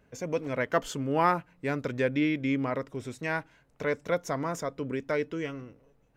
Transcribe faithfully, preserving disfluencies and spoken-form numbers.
Saya buat nge-recap semua yang terjadi di Maret, khususnya trade-trade sama satu berita itu yang